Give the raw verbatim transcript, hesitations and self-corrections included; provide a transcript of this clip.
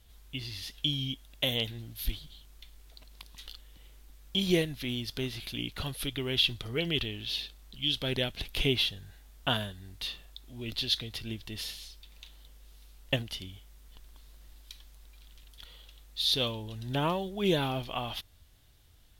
is E N V. E N V is basically configuration parameters used by the application, and we're just going to leave this empty. So now we have our